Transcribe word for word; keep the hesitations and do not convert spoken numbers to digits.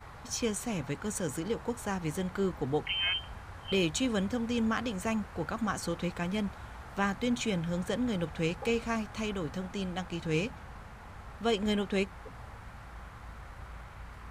chia sẻ với cơ sở dữ liệu quốc gia về dân cư của Bộ để truy vấn thông tin mã định danh của các mã số thuế cá nhân và tuyên truyền hướng dẫn người nộp thuế kê khai thay đổi thông tin đăng ký thuế. Vậy người nộp thuế